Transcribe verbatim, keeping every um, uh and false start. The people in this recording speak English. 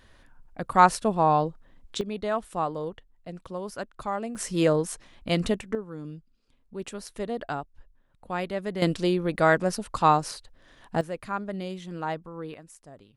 Across the hall, Jimmie Dale followed and close at Carling's heels entered the room, which was fitted up, quite evidently regardless of cost, as a combination library and study.